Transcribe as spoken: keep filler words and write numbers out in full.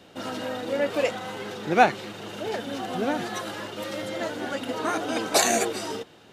Where do I put it? In the back. Where? In the back.